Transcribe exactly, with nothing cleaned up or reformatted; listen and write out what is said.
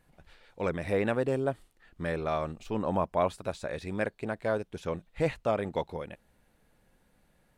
Olemme Heinävedellä. Meillä on sun oma palsta tässä esimerkkinä käytetty. Se on hehtaarin kokoinen.